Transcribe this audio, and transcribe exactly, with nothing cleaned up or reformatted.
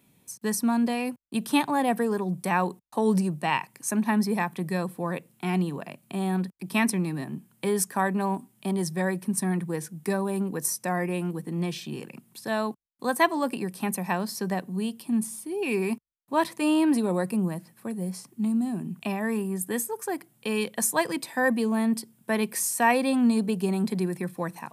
this Monday. You can't let every little doubt hold you back. Sometimes you have to go for it anyway. And the Cancer new moon is cardinal and is very concerned with going, with starting, with initiating. So let's have a look at your Cancer house so that we can see what themes you are working with for this new moon. Aries, this looks like a, a slightly turbulent but exciting new beginning to do with your fourth house.